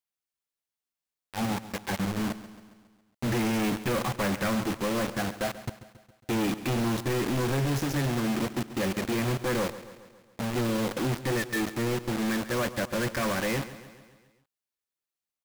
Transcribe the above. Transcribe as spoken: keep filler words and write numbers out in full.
De hecho, falta un tipo de bachata que, que no sé, no sé si ese es el nombre oficial que tiene, pero yo se le dice comúnmente bachata de cabaret.